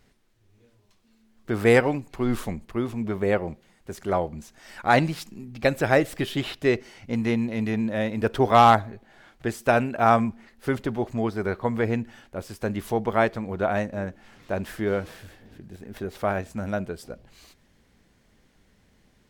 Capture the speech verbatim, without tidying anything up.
Bewährung, Prüfung, Prüfung, Bewährung des Glaubens. Eigentlich die ganze Heilsgeschichte in, den, in, den, äh, in der Torah, bis dann ähm, fünfte Buch Mose, da kommen wir hin, das ist dann die Vorbereitung oder ein, äh, dann für, für, das, für das verheißene Land ist dann.